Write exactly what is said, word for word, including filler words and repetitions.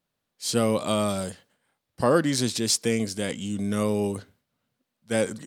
So uh, priorities is just things that you know that